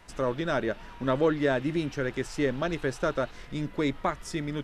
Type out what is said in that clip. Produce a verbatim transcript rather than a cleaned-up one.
straordinaria, una voglia di vincere che si è manifestata in quei pazzi minuti